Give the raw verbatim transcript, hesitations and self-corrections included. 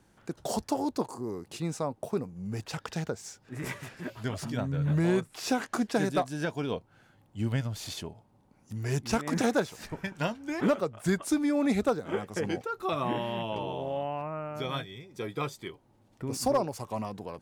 でことごとくキリンさんはこういうのめちゃくちゃ下手ですでも好きなんだよねめちゃくちゃ下手。じゃあこれど夢の師匠めちゃくちゃ下手でしょなんでなんか絶妙に下手じゃないなんかその下手かなじゃあ何じゃあ出してよ空の魚とかだっ